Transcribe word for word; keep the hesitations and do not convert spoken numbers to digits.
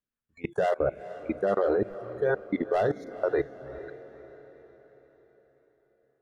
guitarra, guitarra elèctrica i baix elèctric.